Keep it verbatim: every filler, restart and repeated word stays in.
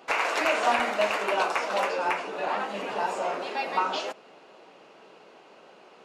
Gesangwettbewerbsvortrag für die achten Klasse Marsch.